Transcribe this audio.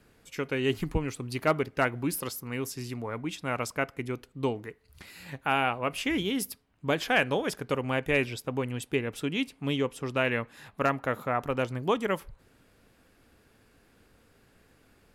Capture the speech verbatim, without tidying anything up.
Что-то я не помню, чтобы декабрь так быстро становился зимой. Обычно раскатка идет долгой. А вообще есть большая новость, которую мы опять же с тобой не успели обсудить. Мы ее обсуждали в рамках продажных блогеров.